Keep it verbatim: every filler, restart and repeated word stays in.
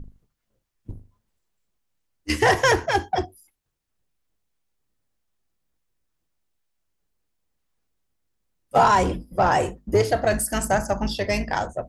Vai, vai. Deixa para descansar só quando chegar em casa.